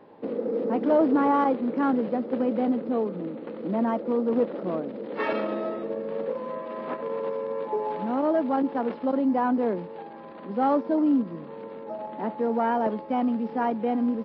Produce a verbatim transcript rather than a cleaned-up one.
I closed my eyes and counted just the way Ben had told me, and then I pulled the whipcord. And all at once I was floating down to earth. It was all so easy. After a while, I was standing beside Ben, and he was